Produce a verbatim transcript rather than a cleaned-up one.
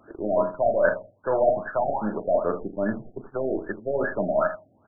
you know, and try to go off and track you without those people. And it's very, it's very similar.